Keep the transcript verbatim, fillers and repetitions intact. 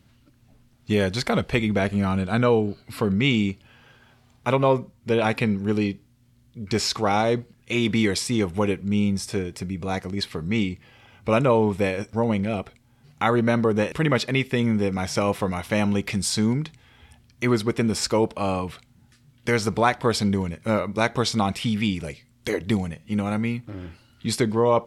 Yeah, just kind of piggybacking on it. I know for me, I don't know that I can really describe A, B, or C of what it means to, to be Black, at least for me. But I know that growing up, I remember that pretty much anything that myself or my family consumed, it was within the scope of there's the Black person doing it, uh, Black person on T V, like they're doing it. You know what I mean? Mm. Used to grow up